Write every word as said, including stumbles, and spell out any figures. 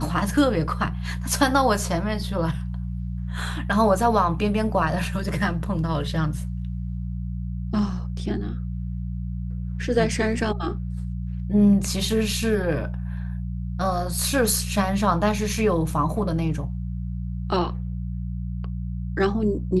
滑特别快，他窜到我前面去了，然后我在往边边拐的时候就跟他碰到了这样子。哦，天哪！是在山上吗？嗯，其实是，呃，是山上，但是是有防护的那种。哦，然后你你